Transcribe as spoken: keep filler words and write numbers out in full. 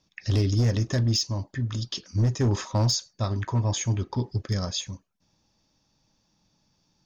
Elle est liée à l'établissement public Météo-France par une convention de coopération.